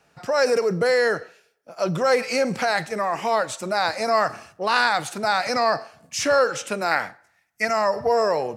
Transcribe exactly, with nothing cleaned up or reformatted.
I pray that it would bear a great impact in our hearts tonight, in our lives tonight, in our church tonight, in our world.